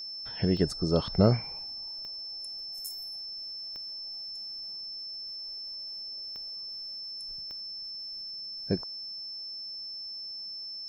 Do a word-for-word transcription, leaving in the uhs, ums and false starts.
Hätte ich jetzt gesagt, ne?